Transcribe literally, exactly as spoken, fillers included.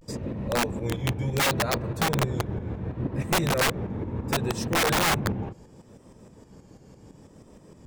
of when you do have the opportunity, you know, to destroy them.